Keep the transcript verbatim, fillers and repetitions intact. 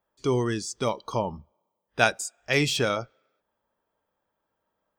stories dot com. That's Asia